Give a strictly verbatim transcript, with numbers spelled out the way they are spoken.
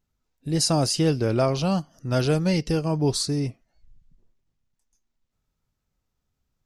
L'essentiel de l'argent n'a jamais été remboursé.